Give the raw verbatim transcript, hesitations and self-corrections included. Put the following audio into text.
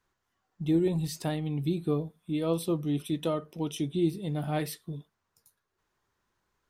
During his time in Vigo, he also briefly taught Portuguese in a high school.